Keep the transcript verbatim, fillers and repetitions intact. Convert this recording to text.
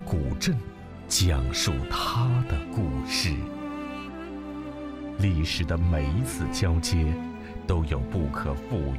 古镇讲述它的故事。历史的每一次交接，都有不可复